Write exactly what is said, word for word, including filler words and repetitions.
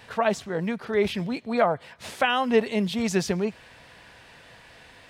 Christ. We are a new creation. We, we are founded in Jesus, and we